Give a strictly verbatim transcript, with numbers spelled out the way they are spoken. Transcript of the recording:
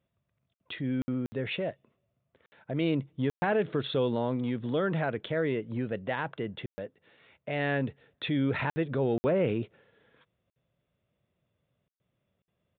to their shit. I mean, you've had it for so long, you've learned how to carry it, you've adapted to it, and to have it go away,